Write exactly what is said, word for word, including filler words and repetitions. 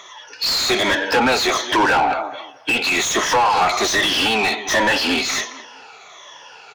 Selmet Tamaziɣt tura i d-yessufeɣ ɣer tezrigin tanagit.